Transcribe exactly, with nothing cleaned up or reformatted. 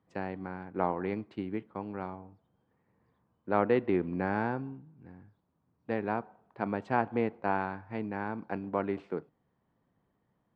ใจมาหล่อเลี้ยงชีวิตของเราเราได้ดื่มน้ำนะได้รับธรรมชาติเมตตาให้น้ำอันบริสุทธิ์